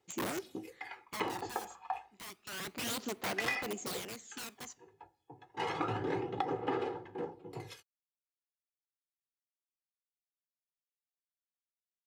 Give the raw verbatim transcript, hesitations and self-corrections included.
Entonces, de que hay que disfrutar de la felicidad de ciertas